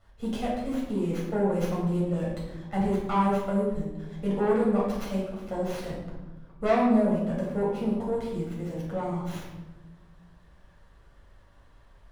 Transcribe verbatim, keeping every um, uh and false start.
He kept his ears always on the alert and his eyes open in order not to take a false step, well knowing that the fortune of courtiers is as glass.